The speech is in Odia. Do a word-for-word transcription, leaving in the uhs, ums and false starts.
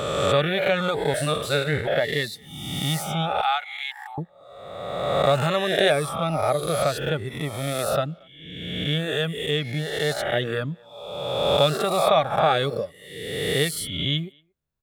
ଜରୁରୀକାଳୀନ package E C R E two ପ୍ରଧାନମନ୍ତ୍ରୀ ଆୟୁଷ୍ମାନ ଭାରତ ସ୍ୱାସ୍ଥ୍ୟ ଭିତ୍ତିଭୂମି mission P M A B H I M ପଞ୍ଚଦଶ ଅର୍ଥ ଆୟୋଗ ଏକ୍ସ ଇ